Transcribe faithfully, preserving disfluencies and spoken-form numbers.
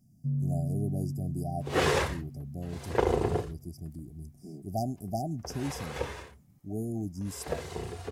You know, everybody's gonna be out there with their bow, taking whatever the case may be. I mean, if I'm if I'm chasing, where would you start?